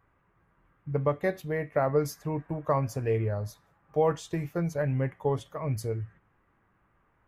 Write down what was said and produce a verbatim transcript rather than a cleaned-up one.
The Bucketts Way travels through two council areas: Port Stephens and Mid Coast Council.